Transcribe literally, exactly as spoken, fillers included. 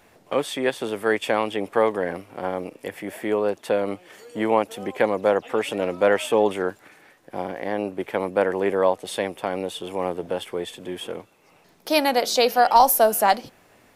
O C S is a very challenging program. Um, if you feel that um, you want to become a better person and a better soldier uh, and become a better leader all at the same time, this is one of the best ways to do so. Candidate Schaefer also said